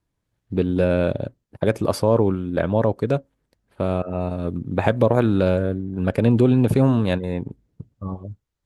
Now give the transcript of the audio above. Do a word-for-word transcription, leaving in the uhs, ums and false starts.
بالحاجات الآثار والعمارة وكده. فبحب أروح ال- المكانين دول، لأن فيهم يعني. آه.